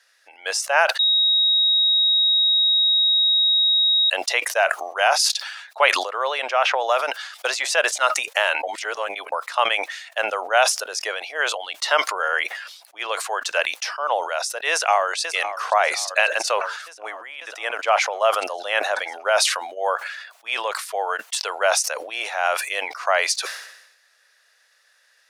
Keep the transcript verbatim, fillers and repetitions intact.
miss that and take that rest quite literally in Joshua eleven. But as you said, it's not the end. You're the one you are coming, and the rest that is given here is only temporary. We look forward to that eternal rest that is ours in Christ. And, and so when we read at the end of Joshua eleven, the land having rest from war, we look forward to the rest that we have in Christ.